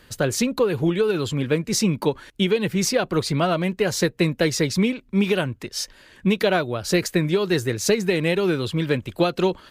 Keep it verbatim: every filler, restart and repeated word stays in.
hasta el cinco de julio de dos mil veinticinco y beneficia aproximadamente a setenta y seis mil migrantes. Nicaragua se extendió desde el seis de enero de dos mil veinticuatro